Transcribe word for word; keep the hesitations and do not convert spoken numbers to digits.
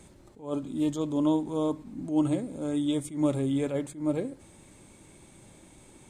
और ये जो दोनों बोन है, ये फीमर है, ये राइट फीमर है।